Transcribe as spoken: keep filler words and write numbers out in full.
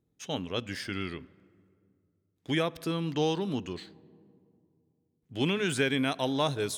Sonra düşürürüm. Bu yaptığım doğru mudur? Bunun üzerine Allah Resulü